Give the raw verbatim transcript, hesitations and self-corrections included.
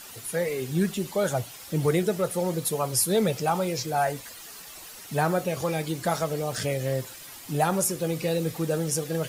יוטיוב, כל אחד, הם בונים את הפלטפורמה בצורה מסוימת, למה יש לייק, למה אתה יכול להגיב ככה ולא אחרת, למה סרטונים כאלה מקודמים וסרטונים אחרים,